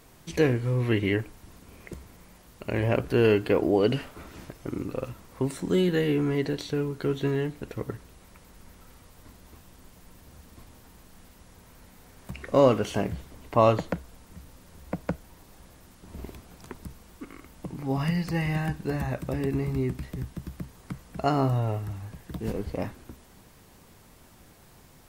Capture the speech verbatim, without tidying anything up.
Then over here, I have to get wood, and uh, hopefully they made it so it goes in inventory. Oh, this thing. Pause. Why did they add that? Why didn't they need to? Ah, uh, yeah, okay.